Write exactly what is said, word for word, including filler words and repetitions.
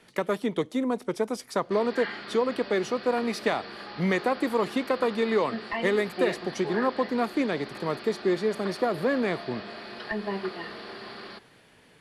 Καταρχήν, το κίνημα της πετσέτας εξαπλώνεται σε όλο και περισσότερα νησιά. Μετά τη βροχή καταγγελιών, ελεγκτές που ξεκινούν από την Αθήνα, γιατί οι κλιματικές υπηρεσίες στα νησιά δεν έχουν